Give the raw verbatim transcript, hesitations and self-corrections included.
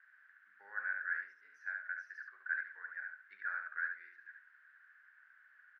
Born and raised in San Francisco, California, Egan graduated